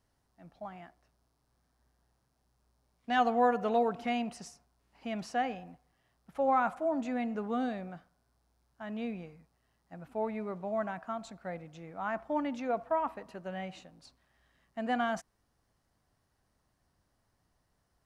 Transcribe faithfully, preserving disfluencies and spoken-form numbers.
and plant. Now the word of the Lord came to him, saying, Before I formed you in the womb, I knew you, and before you were born, I consecrated you. I appointed you a prophet to the nations. And then I